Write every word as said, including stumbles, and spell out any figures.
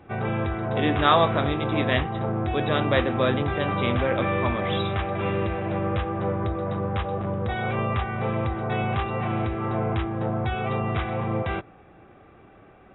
It is now a community event put on by the Burlington Chamber of Commerce.